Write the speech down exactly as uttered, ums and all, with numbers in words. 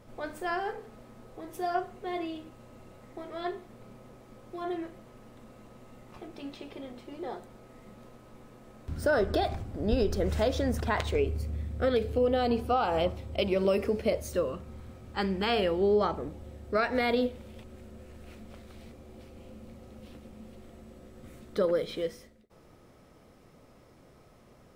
Want some? Want some, Maddie? Want one? Want a tempting chicken and tuna? So get new Temptations cat treats, only four ninety-five at your local pet store, and they love them. Right, Maddie? Delicious.